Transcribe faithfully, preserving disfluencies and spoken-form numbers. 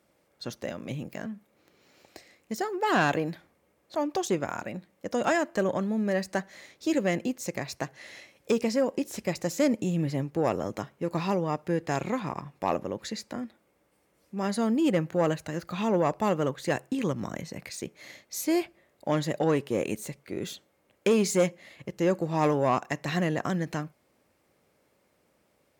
susta ei ole mihinkään. Ja se on väärin. Se on tosi väärin. Ja toi ajattelu on mun mielestä hirveän itsekästä, eikä se ole itsekästä sen ihmisen puolelta, joka haluaa pyytää rahaa palveluksistaan. Vaan se on niiden puolesta, jotka haluaa palveluksia ilmaiseksi. Se on se oikea itsekkyys. Ei se, että joku haluaa, että hänelle annetaan